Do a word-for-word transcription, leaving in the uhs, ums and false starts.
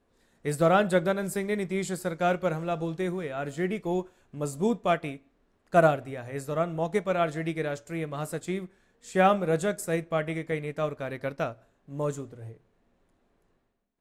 इस दौरान जगदानंद सिंह ने नीतीश सरकार पर हमला बोलते हुए आरजेडी को मजबूत पार्टी करार दिया है। इस दौरान मौके पर आरजेडी के राष्ट्रीय महासचिव श्याम रजक सहित पार्टी के कई नेता और कार्यकर्ता मौजूद रहे।